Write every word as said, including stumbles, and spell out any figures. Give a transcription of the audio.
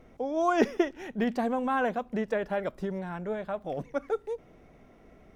อุ้ยดีใจมากๆเลยครับดีใจแทนกับทีมงานด้วยครับผม